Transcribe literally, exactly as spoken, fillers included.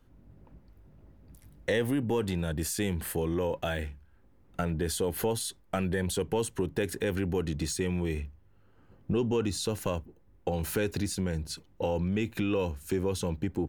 Everybody na the same for law eye, and they suppose and them suppose protect everybody the same way. Nobody suffer unfair treatment or make law favor some people